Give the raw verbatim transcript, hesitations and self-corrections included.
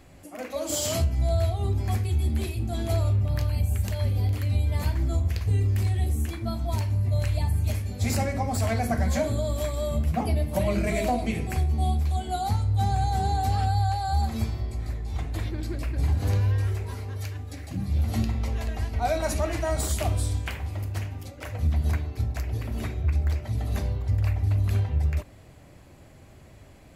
Un poquitito loco estoy adivinando qué quieres y pa' cuando y así estoy. ¿Sí saben cómo se baila esta canción? ¿No? Como el reggaetón, miren. A ver las palitas, todos.